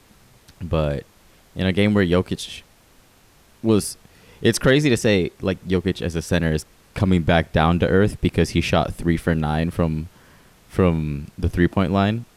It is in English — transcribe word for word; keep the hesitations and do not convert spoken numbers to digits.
But in a game where Jokic was, it's crazy to say like Jokic as a center is coming back down to earth because he shot three for nine from from the three point line